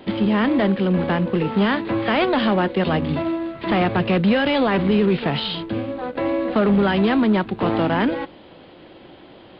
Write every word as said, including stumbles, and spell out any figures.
Kebersihan dan kelembutan kulitnya, saya nggak khawatir lagi. Saya pakai Biore Lively Refresh. Formulanya menyapu kotoran,